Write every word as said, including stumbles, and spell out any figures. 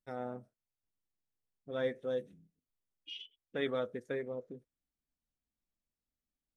हाँ। Right right. सही बात है, सही बात है।